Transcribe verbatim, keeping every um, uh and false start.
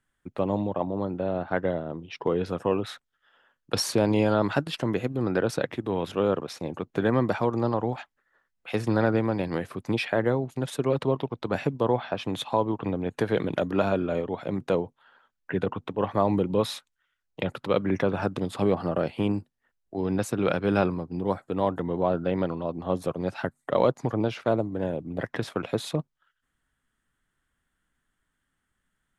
التنمر عموما ده حاجة مش كويسة خالص. بس يعني أنا محدش كان بيحب المدرسة أكيد وهو صغير، بس يعني كنت دايما بحاول إن أنا أروح، بحيث إن أنا دايما يعني ما يفوتنيش حاجة. وفي نفس الوقت برضه كنت بحب أروح عشان صحابي، وكنا بنتفق من قبلها اللي هيروح إمتى وكده. كنت بروح معاهم بالباص، يعني كنت بقابل كذا حد من صحابي واحنا رايحين. والناس اللي بقابلها لما بنروح بنقعد جنب بعض دايما ونقعد نهزر ونضحك. أوقات ما كناش فعلا بن- بنركز في الحصة.